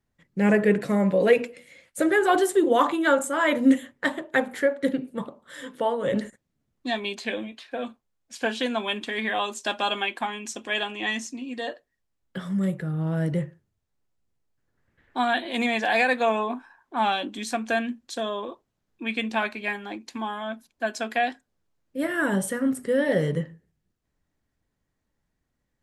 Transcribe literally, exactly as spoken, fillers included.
Not a good combo. Like sometimes I'll just be walking outside and I've tripped and fallen. Yeah, me too, me too. Especially in the winter here, I'll step out of my car and slip right on the ice and eat it. Oh my God. Uh, anyways, I gotta go uh do something, so we can talk again like tomorrow if that's okay. Yeah, sounds good.